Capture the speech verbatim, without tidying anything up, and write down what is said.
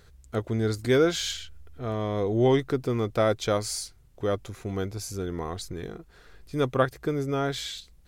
ако не разгледаш а, логиката на тая част, която в момента се занимаваш с нея, ти на практика не знаеш